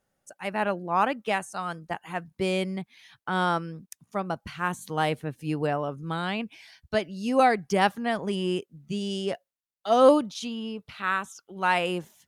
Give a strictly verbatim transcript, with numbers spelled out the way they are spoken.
I've had a lot of guests on that have been um, from a past life, if you will, of mine, but you are definitely the O G past life